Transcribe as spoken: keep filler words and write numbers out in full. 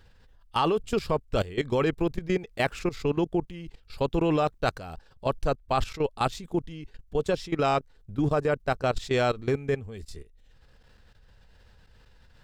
আলোচ্য সপ্তাহে গড়ে প্রতিদিন একশো ষোলো কোটি সতেরো লাখ টাকা অর্থাৎ পাঁচশো আশি কোটি পঁচাশি লাখ দু হাজার টাকার শেয়ার লেনদেন হয়েছে।